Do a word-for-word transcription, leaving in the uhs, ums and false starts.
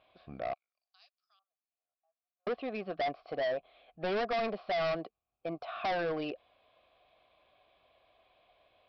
No. Go through these events today, they are going to sound entirely